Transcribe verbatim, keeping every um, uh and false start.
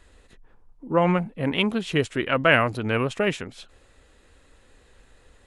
Roman and English history abounds in illustrations.